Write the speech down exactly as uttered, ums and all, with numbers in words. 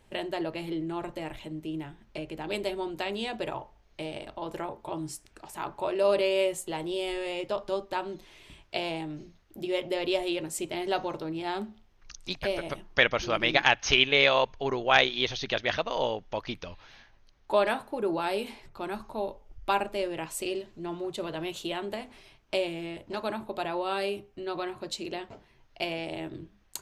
frente a lo que es el norte de Argentina, eh, que también tenés montaña, pero eh, otro, con, o sea, colores, la nieve, todo, todo tan... Eh, deberías ir, si tenés la oportunidad. Y, eh, pero por Sudamérica, ¿a Chile o Uruguay y eso sí que has viajado o poquito? Conozco Uruguay, conozco parte de Brasil, no mucho, pero también es gigante. Eh, no conozco Paraguay, no conozco Chile. Eh,